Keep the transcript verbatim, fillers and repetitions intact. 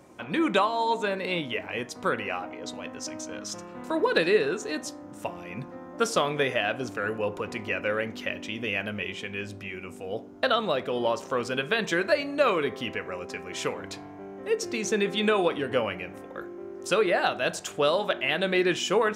New dolls, and eh, yeah, it's pretty obvious why this exists. For what it is, it's fine. The song they have is very well put together and catchy, the animation is beautiful, and unlike Olaf's Frozen Adventure, they know to keep it relatively short. It's decent if you know what you're going in for. So yeah, that's twelve animated shorts